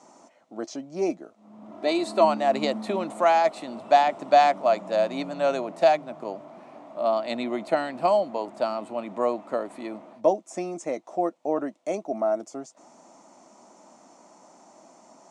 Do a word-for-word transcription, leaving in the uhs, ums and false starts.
Richard Yeager. Based on that, he had two infractions back-to-back like that, even though they were technical, uh, and he returned home both times when he broke curfew. Both teams had court-ordered ankle monitors.